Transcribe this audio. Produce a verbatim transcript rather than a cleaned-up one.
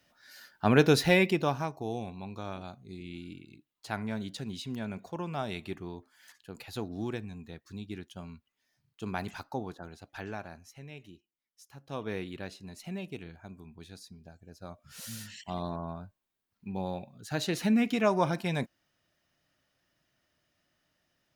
아무래도 새해기도 하고 뭔가 이 작년 이천이십 년은 코로나 얘기로 좀 계속 우울했는데 분위기를 좀 좀 많이 바꿔보자. 그래서 발랄한 새내기 스타트업에 일하시는 새내기를 한 분 모셨습니다. 그래서 음. 어 뭐 사실 새내기라고 하기에는